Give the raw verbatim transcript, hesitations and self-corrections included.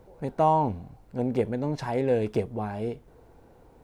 ไม่ต้องเงินเก็บไม่ต้องใช้เลยเก็บไว้